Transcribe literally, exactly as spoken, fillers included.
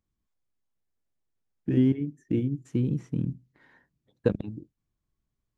Sim, sim, sim, sim. Também.